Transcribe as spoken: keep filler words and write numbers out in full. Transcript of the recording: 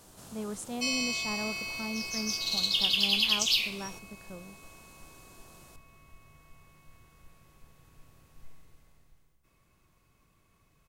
They were standing in the shadow of the pine-fringed point that ran out to the left of the cove.